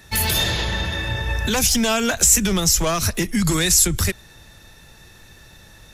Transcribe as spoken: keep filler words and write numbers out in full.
La finale, c'est demain soir et Hugo S se prépare.